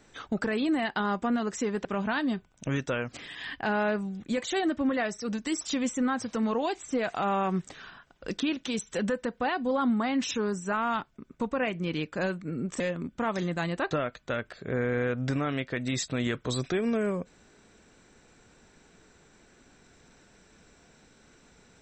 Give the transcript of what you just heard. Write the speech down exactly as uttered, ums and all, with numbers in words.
України. Пане Олексію, вітаю в програмі. Вітаю. Якщо я не помиляюсь, у дві тисячі вісімнадцятому році кількість ДТП була меншою за попередній рік. Це правильні дані, так? Так, так. Динаміка дійсно є позитивною.